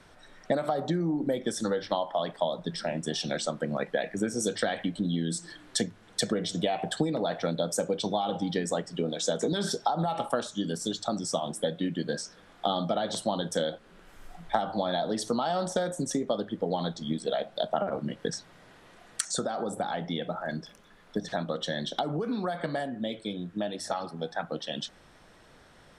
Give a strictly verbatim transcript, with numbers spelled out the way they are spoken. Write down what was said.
And if I do make this an original, I'll probably call it the transition or something like that, because this is a track you can use to to bridge the gap between electro and dubstep, which a lot of D Js like to do in their sets. And there's, I'm not the first to do this. There's tons of songs that do do this. Um, but I just wanted to have one, at least for my own sets, and see if other people wanted to use it. I, I thought I would make this. So that was the idea behind the tempo change. I wouldn't recommend making many songs with a tempo change.